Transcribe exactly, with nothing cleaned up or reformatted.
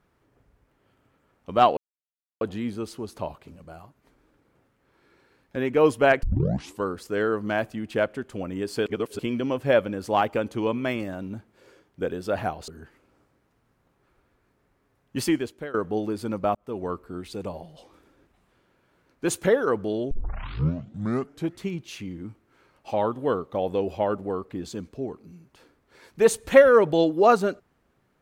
about what Jesus was talking about. And it goes back to the first verse there of Matthew chapter twenty. It says, the kingdom of heaven is like unto a man that is a houser. You see, this parable isn't about the workers at all. This parable is meant to teach you hard work, although hard work is important. This parable wasn't